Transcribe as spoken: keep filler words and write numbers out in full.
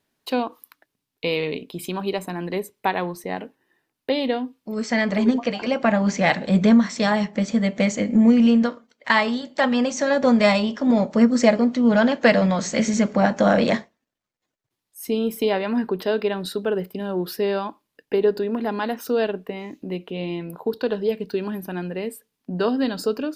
Yo eh, quisimos ir a San Andrés para bucear, pero Uy, San Andrés es increíble para bucear. Es demasiadas especies de peces, muy lindo. Ahí también hay zonas donde ahí como puedes bucear con tiburones, pero no sé si se pueda todavía. sí, sí, habíamos escuchado que era un súper destino de buceo, pero tuvimos la mala suerte de que justo los días que estuvimos en San Andrés, dos de nosotros